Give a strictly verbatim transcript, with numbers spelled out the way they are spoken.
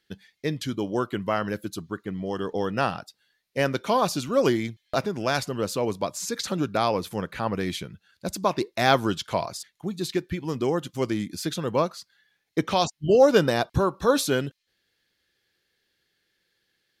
into the work environment, if it's a brick and mortar or not. And the cost is really, I think the last number I saw was about six hundred dollars for an accommodation. That's about the average cost. Can we just get people in the door for the six hundred bucks? It costs more than that per person.